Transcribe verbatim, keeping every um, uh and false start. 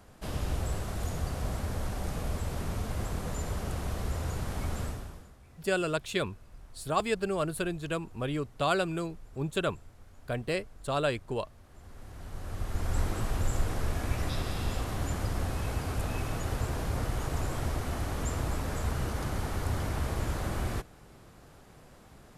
వాద్యాల లక్ష్యం శ్రావ్యతను అనుసరించడం మరియు తాళంను ఉంచడం కంటే చాలా ఎక్కువ.